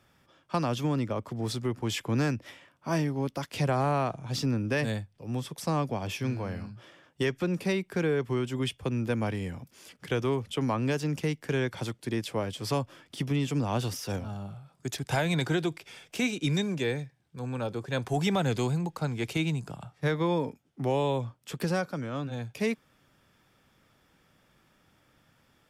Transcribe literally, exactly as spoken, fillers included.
한 아주머니가 그 모습을 보시고는 아이고 딱해라 하시는데 네. 너무 속상하고 아쉬운 음. 거예요. 예쁜 케이크를 보여주고 싶었는데 말이에요. 그래도 좀 망가진 케이크를 가족들이 좋아해줘서 기분이 좀 나아졌어요. 아, 그렇죠. 다행이네. 그래도 케이크 있는 게 너무나도 그냥 보기만 해도 행복한 게 케이크니까. 그리고 뭐 좋게 생각하면 네. 케이크